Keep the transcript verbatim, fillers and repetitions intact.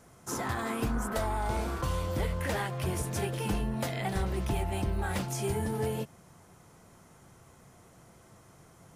Signs that the clock is ticking, and I'll be giving mine to